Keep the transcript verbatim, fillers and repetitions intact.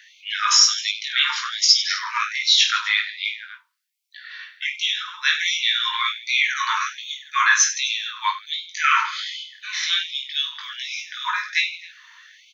e a ação de ter a influência jornalística dele, entendeu? Parece que o aguentar, enfim, o torneio, entendeu?